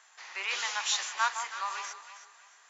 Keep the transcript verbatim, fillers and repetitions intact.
Беременна в шестнадцать новый